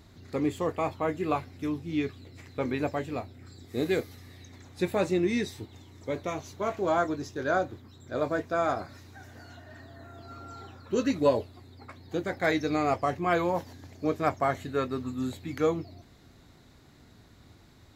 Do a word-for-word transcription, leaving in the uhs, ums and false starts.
também sortar as partes de lá, que é os guieiros, também na parte de lá, entendeu? Você fazendo isso, vai estar as quatro águas desse telhado, ela vai estar tudo igual, tanto a caída na, na parte maior, quanto na parte da, da, dos espigão.